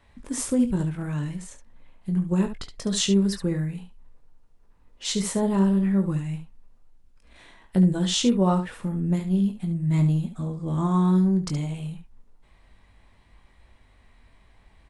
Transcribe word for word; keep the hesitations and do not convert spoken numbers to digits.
the sleep out of her eyes, and wept till she was weary. She set out on her way, and thus she walked for many and many a long day.